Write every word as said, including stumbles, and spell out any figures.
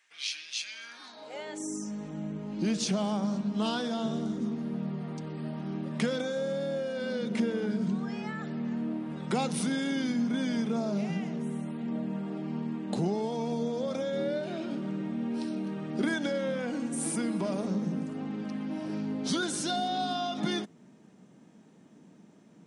Yes. Ichanaya kereke gazirira kore rine simba